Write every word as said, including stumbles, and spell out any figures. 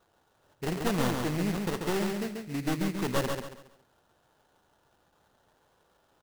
Recentemente il ministro Conte, Ludovico Bar-